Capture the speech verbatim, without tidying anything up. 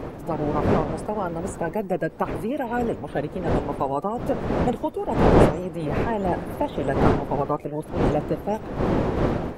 ضرورة على المستوى أن مصر جددت تحذيرها للمشاركين في المفاوضات من خطورة التصعيد حال فشلت المفاوضات للوصول إلى اتفاق